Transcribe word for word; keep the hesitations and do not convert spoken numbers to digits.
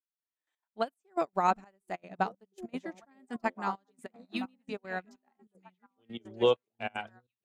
Let's hear what Rob had to say about the major trends and technologies that you need to be aware of today. When you look at